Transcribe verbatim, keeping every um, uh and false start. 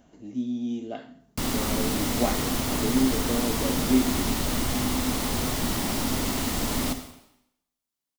lee like uh, white. I don't know whether the red